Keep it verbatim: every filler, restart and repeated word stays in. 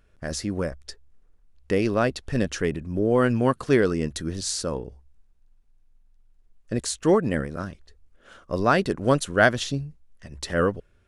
As he wept, daylight penetrated more and more clearly into his soul. An extraordinary light, a light at once ravishing and terrible.